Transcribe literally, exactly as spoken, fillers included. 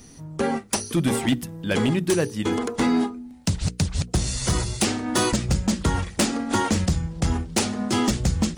Tout de suite, la minute de la D I L.